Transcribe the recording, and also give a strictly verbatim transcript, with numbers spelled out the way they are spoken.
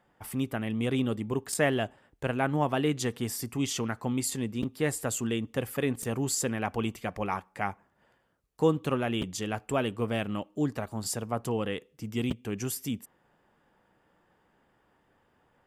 finita nel mirino di Bruxelles per la nuova legge che istituisce una commissione di inchiesta sulle interferenze russe nella politica polacca. Contro la legge l'attuale governo ultraconservatore di diritto e giustizia